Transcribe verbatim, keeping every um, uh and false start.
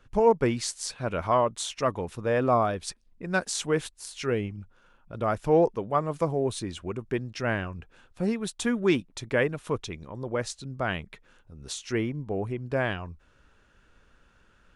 Poor beasts had a hard struggle for their lives in that swift stream, and I thought that one of the horses would have been drowned, for he was too weak to gain a footing on the western bank, and the stream bore him down.